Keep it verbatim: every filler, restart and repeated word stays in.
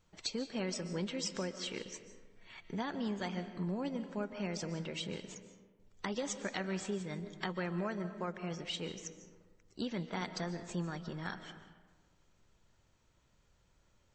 Two pairs of winter sports shoes. That means I have more than four pairs of winter shoes. I guess for every season, I wear more than four pairs of shoes. Even that doesn't seem like enough.